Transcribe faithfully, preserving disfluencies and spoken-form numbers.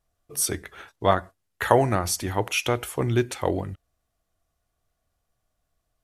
neunzehnhundertvierzig war Kaunas die Hauptstadt von Litauen.